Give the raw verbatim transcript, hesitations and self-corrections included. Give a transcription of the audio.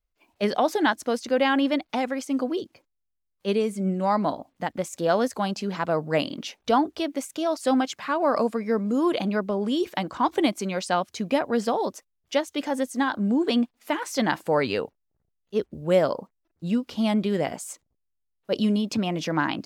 is also not supposed to go down even every single week. It is normal that the scale is going to have a range. Don't give the scale so much power over your mood and your belief and confidence in yourself to get results just because it's not moving fast enough for you. It will. You can do this. But you need to manage your mind.